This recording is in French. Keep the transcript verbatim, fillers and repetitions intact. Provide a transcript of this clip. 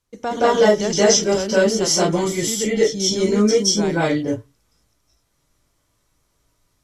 Par la ville d'Ashburton de sa banlieue sud qui est nommée Tynwald.